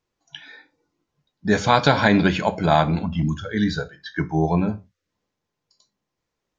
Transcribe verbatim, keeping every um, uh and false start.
Der Vater Heinrich Opladen und die Mutter Elisabeth, geb.